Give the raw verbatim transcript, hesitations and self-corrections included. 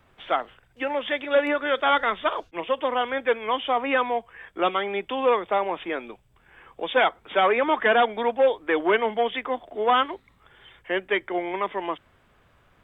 Yo no sé quién le dijo que yo estaba cansado. Nosotros realmente no sabíamos la magnitud de lo que estábamos haciendo. O sea, sabíamos que era un grupo de buenos músicos cubanos, gente con una formación